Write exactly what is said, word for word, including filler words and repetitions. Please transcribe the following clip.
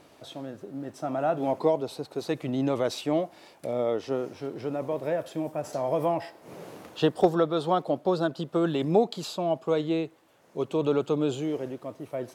médecin malade ou encore de ce que c'est qu'une innovation. Euh, je, je, je n'aborderai absolument pas ça. En revanche, j'éprouve le besoin qu'on pose un petit peu les mots qui sont employés autour de l'automesure et du quantified